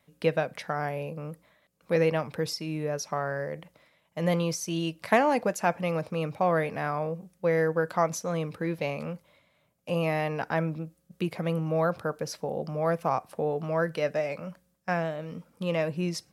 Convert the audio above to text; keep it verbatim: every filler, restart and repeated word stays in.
give up trying, where they don't pursue you as hard. And then you see kind of like what's happening with me and Paul right now, where we're constantly improving and I'm becoming more purposeful, more thoughtful, more giving. Um, you know, he's